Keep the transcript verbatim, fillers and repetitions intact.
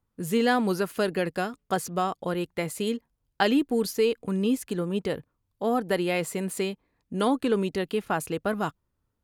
ضلع مظفر گڑھ کا قصبہ اور ایک تحصیل علی پور سے انیس کلومیٹر اور دریائے سندھ سے نو کلومیٹر کے فاصلے پر واقع